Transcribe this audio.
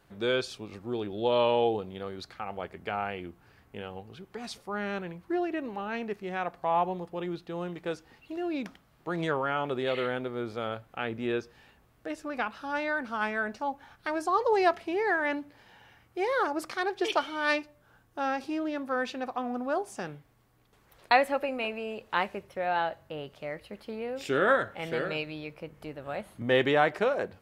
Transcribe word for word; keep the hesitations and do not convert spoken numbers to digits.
This was really low, and you know, he was kind of like a guy who, you know, was your best friend, and he really didn't mind if you had a problem with what he was doing because he knew he'd bring you around to the other end of his uh, ideas. Basically got higher and higher until I was all the way up here, and yeah, it was kind of just a high uh, helium version of Owen Wilson. I was hoping maybe I could throw out a character to you. Sure, And sure. then maybe you could do the voice. Maybe I could.